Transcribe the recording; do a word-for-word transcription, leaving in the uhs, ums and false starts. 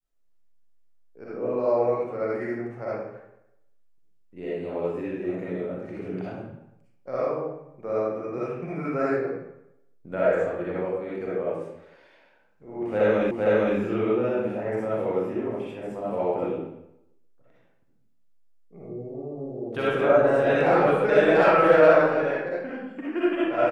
الأولى عمرك فهتيجي الامتحان. يعني هو وزير الايه كان يبقى تيجي في الامتحان؟ اه، ده ده ده, ده دايما. لا يا صاحبي، هو غير كده خالص. قول طيب. فاهم فاهم الزلزال ده ان في حاجه اسمها فوازير ومفيش حاجه اسمها فواصل. شفت بقى؟ أوه. ده اللي انت عارف، ده اللي انت عارف.